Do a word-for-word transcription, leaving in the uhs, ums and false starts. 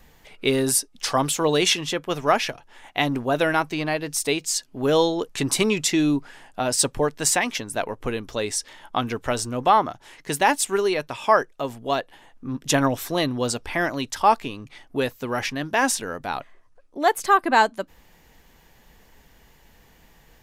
is Trump's relationship with Russia and whether or not the United States will continue to uh, support the sanctions that were put in place under President Obama. Because that's really at the heart of what General Flynn was apparently talking with the Russian ambassador about. Let's talk about the